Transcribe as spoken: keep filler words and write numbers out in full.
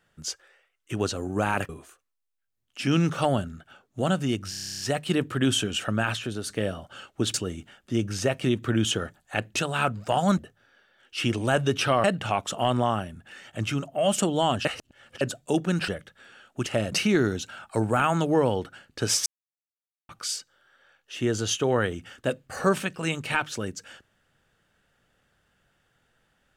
It was a radical move. June Cohen, one of the executive producers for Masters of Scale, was the executive producer at Chill Out Volunteer. She led the charge TED Talks online, and June also launched TED's Open Project, which had tears around the world to talks. She has a story that perfectly encapsulates